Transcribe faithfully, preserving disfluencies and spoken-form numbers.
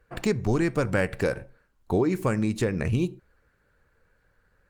के बोरे पर बैठकर कोई फर्नीचर नहीं,